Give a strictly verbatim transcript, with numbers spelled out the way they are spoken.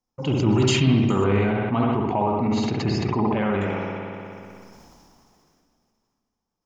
of the Richmond-Berea Micropolitan Statistical Area.